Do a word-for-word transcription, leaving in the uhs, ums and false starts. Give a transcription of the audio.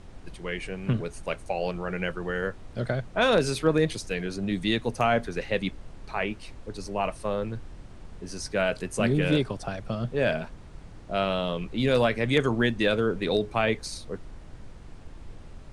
situation hmm. with like Fallen running everywhere. Okay. I don't know, it's just really interesting. There's a new vehicle type. There's a heavy pike, which is a lot of fun. It's just got it's like new a vehicle type, huh? Yeah. Um, you know, like have you ever rid the other the old pikes or